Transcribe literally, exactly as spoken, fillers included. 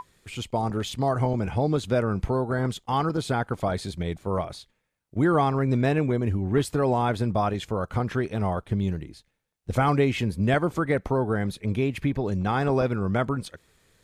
First responders, smart home, and homeless veteran programs honor the sacrifices made for us. We're honoring the men and women who risk their lives and bodies for our country and our communities. The Foundation's Never Forget programs engage people in nine eleven remembrance